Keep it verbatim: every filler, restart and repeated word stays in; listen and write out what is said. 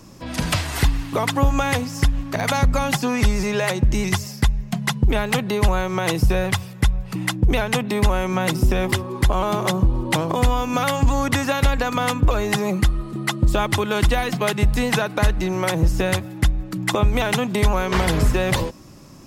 Compromise never comes too easy like this. Me, I know they want myself. Me, I know they want myself. Uh-uh. Uh-uh. One man food is another man poison. So I apologize for the things that I did myself. But me, I know they want myself.